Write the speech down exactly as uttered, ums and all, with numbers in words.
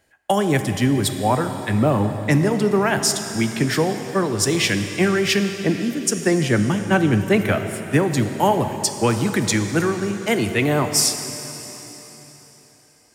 All you have to do is water and mow, and they'll do the rest. Weed control, fertilization, aeration, and even some things you might not even think of. They'll do all of it, while you could do literally anything else.